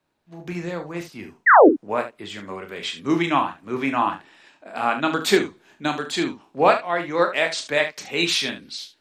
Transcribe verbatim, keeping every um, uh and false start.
will be there with you. What is your motivation? Moving on, moving on. Uh, number two, number two, what are your expectations?